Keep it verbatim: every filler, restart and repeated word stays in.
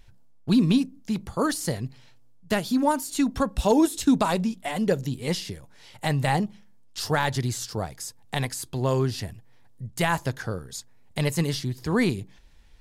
We meet the person that he wants to propose to by the end of the issue. And then tragedy strikes, an explosion, death occurs. And it's in issue three